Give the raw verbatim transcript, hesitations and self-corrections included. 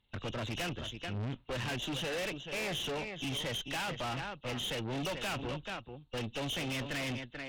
narcotraficantes. Pues al suceder eso y se escapa el segundo capo, pues entonces entra en